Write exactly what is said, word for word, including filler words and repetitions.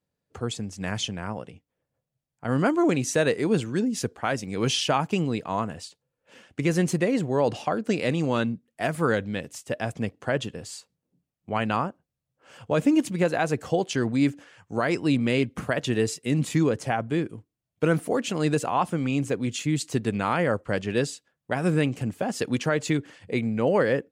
person's nationality. I remember when he said it, it was really surprising. It was shockingly honest. Because in today's world, hardly anyone ever admits to ethnic prejudice. Why not? Well, I think it's because as a culture, we've rightly made prejudice into a taboo. But unfortunately, this often means that we choose to deny our prejudice rather than confess it. We try to ignore it